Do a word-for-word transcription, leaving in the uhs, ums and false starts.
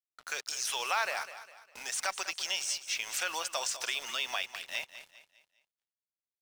că izolarea ne scapă de chinezi și în felul ăsta o să trăim noi mai bine,